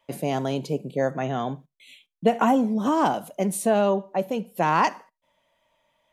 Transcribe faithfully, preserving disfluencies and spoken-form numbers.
family and taking care of my home that I love. And so I think that